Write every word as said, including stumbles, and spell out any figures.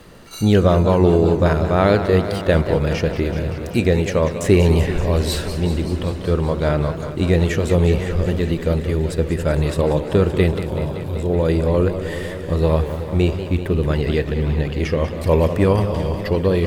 Nyilvánvalóvá vált egy templom esetében. Igenis a fény az mindig utat tör magának. Igenis az, ami a negyedik Antiochus Epiphánész alatt történt, az olajjal, az a mi hittudományi egyetemünknek is a alapja, a csoda,